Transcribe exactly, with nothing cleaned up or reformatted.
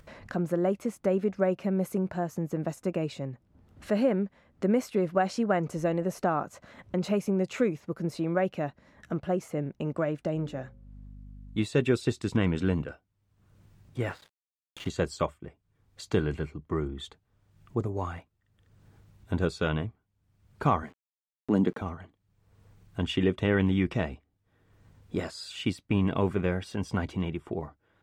comes the latest David Raker missing persons investigation. For him, the mystery of where she went is only the start, and chasing the truth will consume Raker and place him in grave danger. You said your sister's name is Linda? Yes, she said softly, still a little bruised. With a Y. And her surname? Karin. Linda Karin. And she lived here in the U K? Yes, she's been over there since nineteen eighty-four.